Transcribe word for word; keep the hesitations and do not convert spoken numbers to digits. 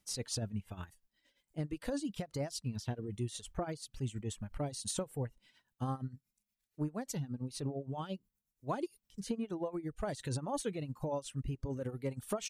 six seventy-five. And because he kept asking us how to reduce his price, please reduce my price, and so forth, um, we went to him and we said, well, why why do you continue to lower your price? Because I'm also getting calls from people that are getting frustrated